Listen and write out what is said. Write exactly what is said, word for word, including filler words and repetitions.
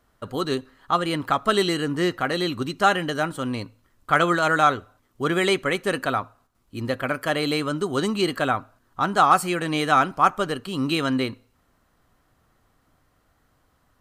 போது அவர் என் கப்பலிலிருந்து கடலில் குதித்தார் என்றுதான் சொன்னேன். கடவுள் அருளால் ஒருவேளை பிழைத்திருக்கலாம், இந்த கடற்கரையிலே வந்து ஒதுங்கி இருக்கலாம். அந்த ஆசையுடனேதான் பார்ப்பதற்கு இங்கே வந்தேன்.